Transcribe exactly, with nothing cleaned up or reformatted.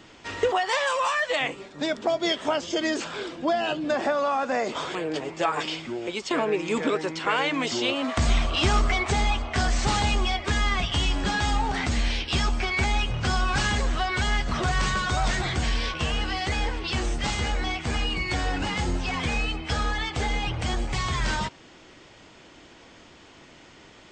Where the hell are they? The appropriate question is, where in the hell are they? Wait a minute, Doc. Are you telling me that you built a time machine? You can take a swing at my ego. You can make a run for my crown. Even if your stare makes me nervous, you ain't gonna take us down.